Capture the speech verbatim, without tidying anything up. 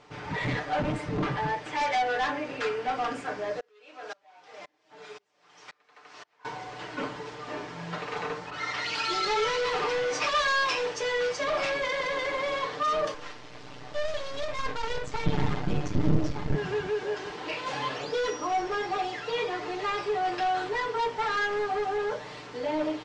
छायालाई राम्ररी हेर्न नगर्नु सक्दा त धेरै भन्न